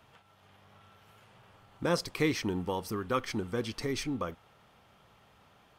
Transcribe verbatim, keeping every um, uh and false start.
Mastication involves the reduction of vegetation by